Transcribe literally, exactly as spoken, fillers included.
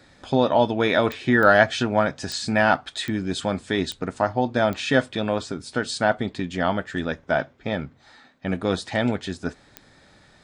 pull it all the way out here, I actually want it to snap to this one face. But if I hold down shift, you'll notice that it starts snapping to geometry like that pin. And it goes ten, which is the